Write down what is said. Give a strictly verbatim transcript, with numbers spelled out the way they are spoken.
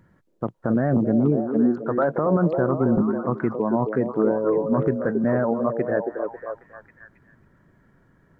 طب تمام، جميل جميل. طب آه، طالما انت راجل منتقد وناقد و- وناقد بناء وناقد هادف،